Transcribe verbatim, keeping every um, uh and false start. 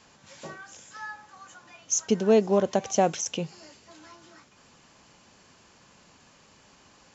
speedway город октябрьский